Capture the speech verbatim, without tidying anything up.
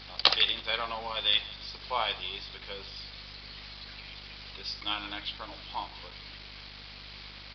fittings. I don't know why they supply these, because this is not an external pump, but